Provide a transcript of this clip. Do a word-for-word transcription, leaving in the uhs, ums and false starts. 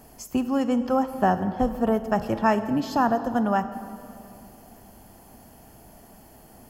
Ysdi flwyddyn diwethaf yn hyfryd, felly rhaid i ni siarad efo nhw.